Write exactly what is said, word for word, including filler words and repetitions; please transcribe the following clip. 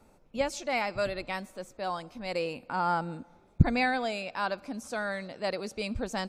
Yesterday I voted against this bill in committee, um, primarily out of concern that it was being presented